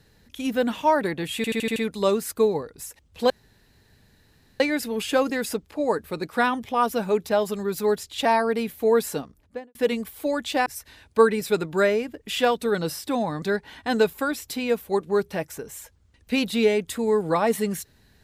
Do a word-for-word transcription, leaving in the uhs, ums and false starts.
Even harder to shoot, shoot low scores. Players will show their support for the Crowne Plaza Hotels and Resorts charity foursome, benefiting four charities: Birdies for the Brave, Shelter in a Storm, and the First Tee of Fort Worth, Texas. P G A Tour Rising